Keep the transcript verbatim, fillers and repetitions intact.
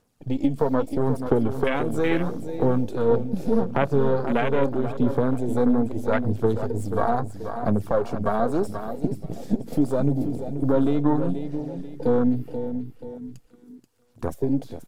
die Informationsquelle Fernsehen und äh, hatte leider durch die Fernsehsendung, ich sage nicht welche es war, eine falsche Basis für seine Überlegungen. Ähm, das sind